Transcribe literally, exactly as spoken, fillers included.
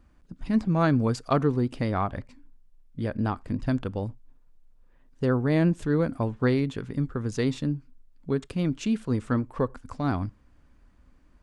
The pantomime was utterly chaotic, yet not contemptible. There ran through it a rage of improvisation, which came chiefly from Crook the Clown.